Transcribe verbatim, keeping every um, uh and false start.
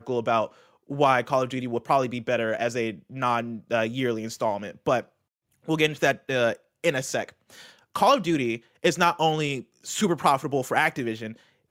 about why Call of Duty will probably be better as a non-yearly uh, installment, but we'll get into that uh, in a sec. Call of Duty is not only super profitable for Activision,